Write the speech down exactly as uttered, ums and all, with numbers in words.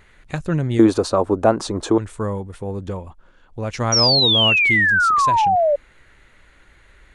Catherine amused herself with dancing to and fro before the door, while I tried all the large keys in succession.